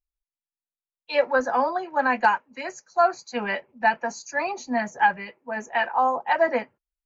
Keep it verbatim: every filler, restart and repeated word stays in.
It was only when I got this close to it that the strangeness of it was at all evident.